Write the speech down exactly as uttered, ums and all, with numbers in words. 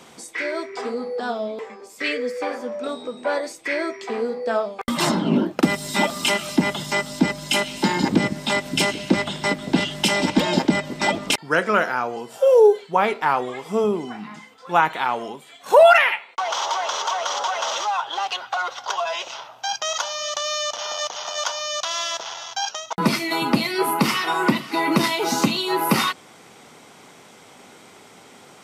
Still cute though. See, this is a blooper, but it's still cute though. Regular owls. Who? White owls. Who? Black owls. Who that?